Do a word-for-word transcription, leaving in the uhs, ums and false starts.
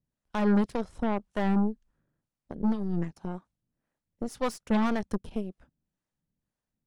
I little thought then, but no matter. This was drawn at the Cape.